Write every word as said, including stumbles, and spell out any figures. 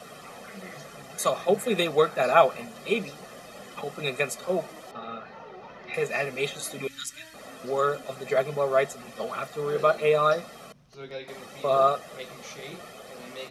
So hopefully they work that out, and maybe, hoping against hope, uh, his animation studio does get more of the Dragon Ball rights and we don't have to worry about A I. So we gotta give him a but, make him shape, and then make